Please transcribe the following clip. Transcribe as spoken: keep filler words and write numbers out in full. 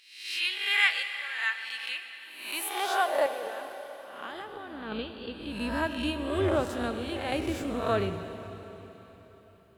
শিল্পীরা একটু লাকড়িকে বিশ্লেষণকারীরা আলাপন নামে একটি বিভাগ দিয়ে মূল রচনাগুলি গাইতে শুরু করেন।